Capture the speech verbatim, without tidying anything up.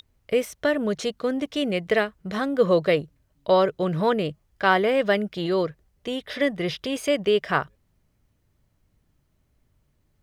इस पर मुचिकुंद की निद्रा भंग हो गई, और उन्होंने, कालयवन की ओर, तीक्ष्ण दृष्टि से देखा।